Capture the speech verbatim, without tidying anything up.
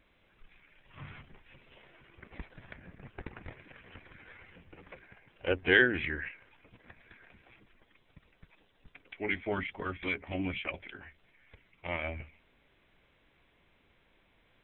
That there's your twenty-four square foot homeless shelter. Uh,